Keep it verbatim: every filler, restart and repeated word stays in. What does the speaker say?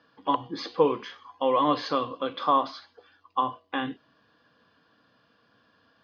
of sport or also a task of an